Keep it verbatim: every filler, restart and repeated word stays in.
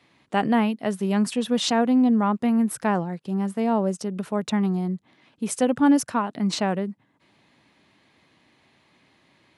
That night, as the youngsters were shouting and romping and skylarking, as they always did before turning in, he stood upon his cot and shouted,